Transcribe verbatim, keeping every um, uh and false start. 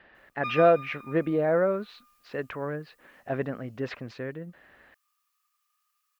"At Judge Ribeiro's?" said Torres, evidently disconcerted.